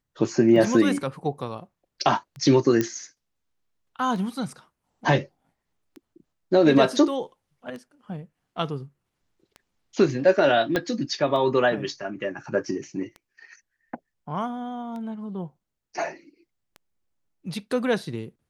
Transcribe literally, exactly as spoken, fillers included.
こう住みやすい。地元ですか、福岡が。あ、地元です。ああ、地元なんですか。はい。なので、まあ、ちょっと、あれですか、はい。あ、どうぞ。そうですね。だから、まあ、ちょっと近場をドライブしたみたいな形ですね。はい、ああ、なるほど。はい。実家暮らしで